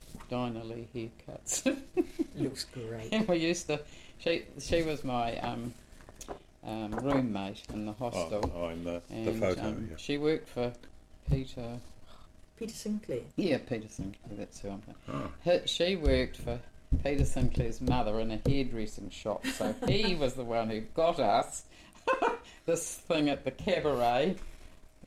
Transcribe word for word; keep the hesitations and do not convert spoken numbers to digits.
Dinah Lee haircuts. Looks great. And we used to, she she was my um, um, roommate in the hostel. Oh, oh in the, and, the photo, um, yeah. She worked for Peter... Peter Sinclair? Yeah, Peter Sinclair, that's who I'm thinking. Oh. Her, she worked for Peter Sinclair's mother in a hairdressing shop, so he was the one who got us this thing at the cabaret.